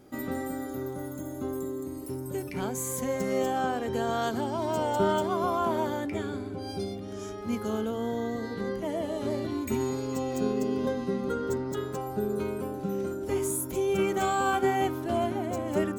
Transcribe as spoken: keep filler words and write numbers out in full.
de pasear galana mi color perdí, vestida de verde